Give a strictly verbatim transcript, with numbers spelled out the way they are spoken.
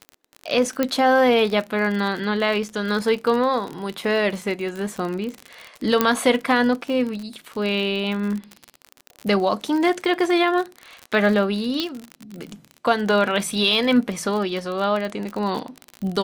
He escuchado de ella, pero no, no la he visto. No soy como mucho de ver series de zombies. Lo más cercano que vi fue mm, The Walking Dead, creo que se llama. Pero lo vi cuando recién empezó y eso ahora tiene como